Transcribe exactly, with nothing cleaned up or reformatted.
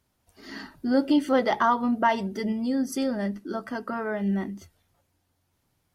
Looking for the album by the New Zealand local government.